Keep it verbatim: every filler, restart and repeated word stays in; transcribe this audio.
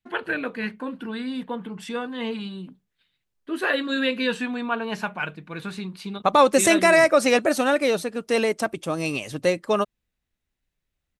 parte de lo que es construir construcciones y tú sabes muy bien que yo soy muy malo en esa parte, y por eso si, si no Papá, usted se encarga de conseguir el personal, que yo sé que usted le echa pichón en eso. Usted conoce